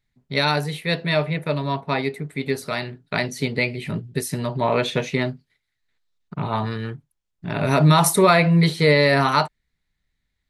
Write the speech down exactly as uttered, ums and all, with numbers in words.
Ja, also ich werde mir auf jeden Fall noch mal ein paar YouTube-Videos rein, reinziehen, denke ich, und ein bisschen noch mal recherchieren. Ähm, äh, machst du eigentlich äh,